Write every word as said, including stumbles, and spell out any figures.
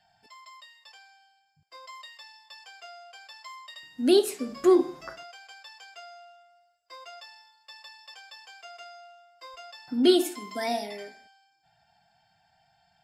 B is for book. B is for bear.